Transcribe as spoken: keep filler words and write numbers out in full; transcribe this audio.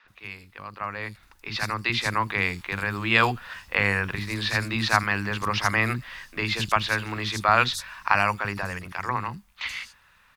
que, que vau traure aquesta notícia, no? que, que reduïeu el risc d'incendis amb el desbrossament d'eixes parcel·les municipals a la localitat de Benicarló, no?